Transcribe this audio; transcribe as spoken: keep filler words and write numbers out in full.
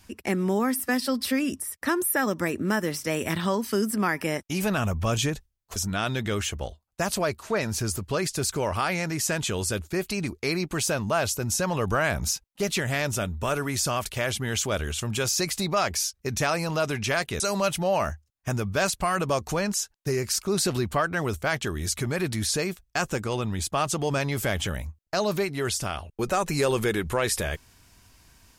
and more special treats. Come celebrate Mother's Day at Whole Foods Market. Even on a budget, it's non-negotiable. That's why Quince is the place to score high-end essentials at fifty to eighty percent less than similar brands. Get your hands on buttery soft cashmere sweaters from just sixty bucks, Italian leather jackets, so much more. And the best part about Quince, they exclusively partner with factories committed to safe, ethical, and responsible manufacturing. Elevate your style without the elevated price tag.